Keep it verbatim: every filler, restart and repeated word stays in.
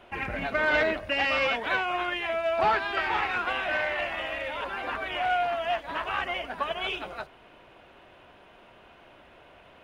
Happy birthday to you! Horse! Come on in, buddy!